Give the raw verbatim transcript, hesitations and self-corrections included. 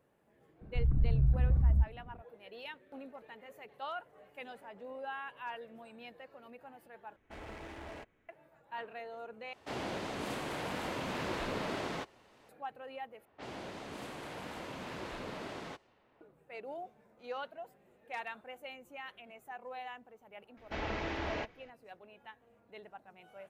Del, del cuero incansable y la marroquinería, un importante sector que nos ayuda al movimiento económico de nuestro departamento. Alrededor de cuatro días de Perú y otros que harán presencia en esa rueda empresarial importante aquí en la ciudad bonita del departamento de